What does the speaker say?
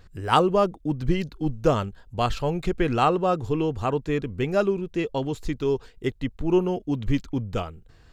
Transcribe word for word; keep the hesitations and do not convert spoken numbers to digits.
লালবাগ উদ্ভিদ উদ্যান বা সংক্ষেপে লালবাগ হল ভারতের বেঙ্গালুরুতে অবস্থিত একটি পুরানো উদ্ভিদ উদ্যান।